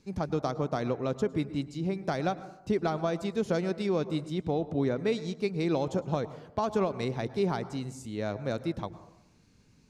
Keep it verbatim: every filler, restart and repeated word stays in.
已經褪到大概第六啦，出邊電子兄弟啦，貼欄位置都上咗啲喎，電子寶貝啊，尾已經起攞出去，包咗落尾係機械戰士啊，咁有啲頭。